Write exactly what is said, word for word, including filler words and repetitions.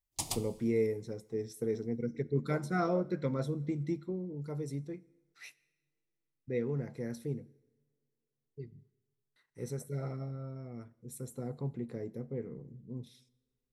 Tú no piensas, te estresas. Mientras que tú cansado, te tomas un tintico, un cafecito y de una, quedas fino. Sí. Esa está, esta está complicadita, pero uf.